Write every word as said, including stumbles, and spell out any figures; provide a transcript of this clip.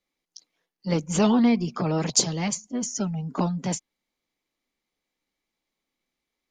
Le zone di color celeste sono in contesto